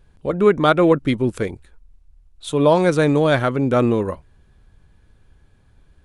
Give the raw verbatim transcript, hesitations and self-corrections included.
What do it matter what people think? So long as I know I haven't done no wrong.